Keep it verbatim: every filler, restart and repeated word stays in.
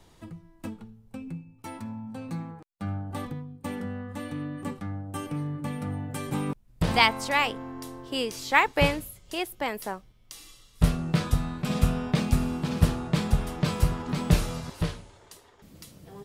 That's right. He sharpens his pencil.